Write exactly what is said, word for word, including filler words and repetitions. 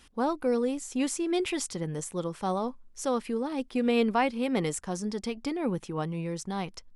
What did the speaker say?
Well, girlies, you seem interested in this little fellow, so if you like, you may invite him and his cousin to take dinner with you on New Year's night.